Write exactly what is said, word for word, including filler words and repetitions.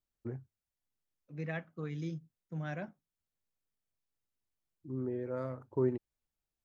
विराट कोहली। तुम्हारा? मेरा कोई नहीं।